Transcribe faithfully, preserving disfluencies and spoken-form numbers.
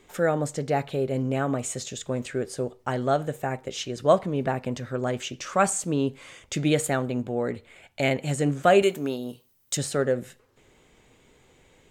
for almost a decade, and now my sister's going through it. So I love the fact that she has welcomed me back into her life. She trusts me to be a sounding board and has invited me to sort of